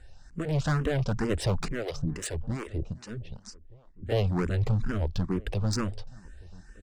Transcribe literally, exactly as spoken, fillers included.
When he found out that they had so carelessly disobeyed his injunctions, they were then compelled to reap the result.